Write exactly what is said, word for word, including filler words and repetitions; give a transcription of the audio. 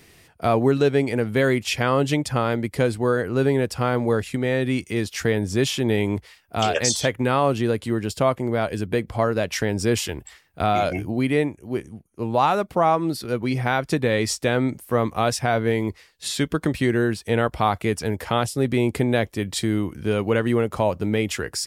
Uh, we're living in a very challenging time because we're living in a time where humanity is transitioning uh, yes. and technology, like you were just talking about, is a big part of that transition. Uh, mm-hmm. We didn't, we, a lot of the problems that we have today stem from us having supercomputers in our pockets and constantly being connected to the, whatever you want to call it, the matrix.